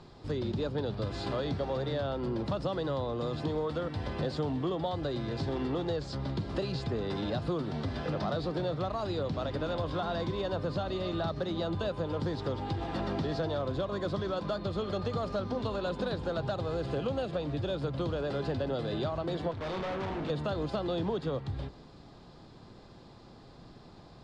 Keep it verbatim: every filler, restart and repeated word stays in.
Y diez minutos. Hoy, como dirían Fats Domino, los New Order, es un Blue Monday, es un lunes triste y azul. Pero para eso tienes la radio, para que te demos la alegría necesaria y la brillantez en los discos. Sí, señor. Jordi Casoliva, Doctor Soul, contigo hasta el punto de las tres de la tarde de este lunes veintitrés de octubre del ochenta y nueve. Y ahora mismo con un álbum que está gustando y mucho.